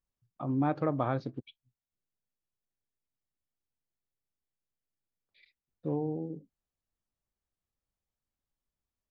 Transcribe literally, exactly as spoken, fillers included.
अब मैं थोड़ा बाहर से पूछ। तो